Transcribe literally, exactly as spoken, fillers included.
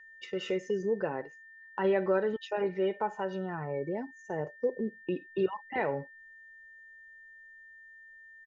gente fechou esses lugares. Aí agora a gente vai ver passagem aérea, certo? E, e- e hotel.